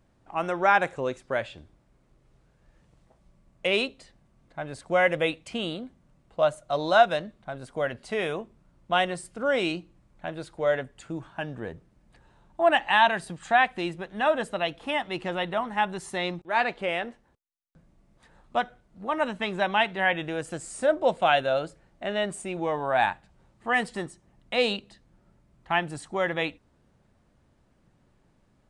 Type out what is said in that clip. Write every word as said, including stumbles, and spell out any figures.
on the radical expression. eight times the square root of eighteen plus eleven times the square root of two minus three times the square root of two hundred. I want to add or subtract these, but notice that I can't because I don't have the same radicand. But one of the things I might try to do is to simplify those and then see where we're at. For instance, eight times the square root of eight